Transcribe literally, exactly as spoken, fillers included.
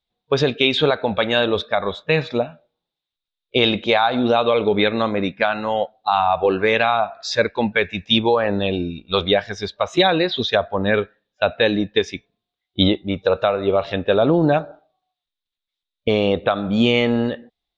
Pues el que hizo la compañía de los carros Tesla, el que ha ayudado al gobierno americano a volver a ser competitivo en el, los viajes espaciales, o sea, poner satélites y, y, y tratar de llevar gente a la Luna. Eh, también